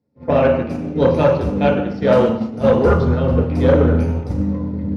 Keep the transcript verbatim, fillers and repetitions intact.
product and philosophical advocacy, how it, how it works and how it's put together.